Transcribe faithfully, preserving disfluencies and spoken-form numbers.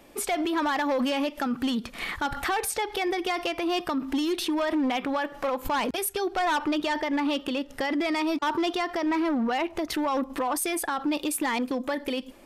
Step भी हमारा हो गया है कंप्लीट। अब थर्ड स्टेप के अंदर क्या कहते हैं, कंप्लीट योर नेटवर्क प्रोफाइल। इसके ऊपर आपने क्या करना है, क्लिक कर देना है। आपने क्या करना है, वेट थ्रू आउट प्रोसेस, आपने इस लाइन के ऊपर क्लिक